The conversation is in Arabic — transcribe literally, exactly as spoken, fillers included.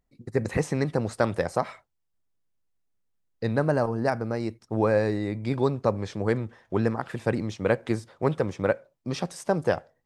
بت- بتحس ان انت مستمتع، صح؟ انما لو اللعب ميت وجي جون، طب مش مهم، واللي معاك في الفريق مش مركز وانت مش مركز، مش هتستمتع.